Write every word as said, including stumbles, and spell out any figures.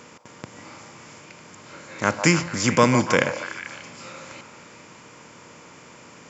а ты ебанутая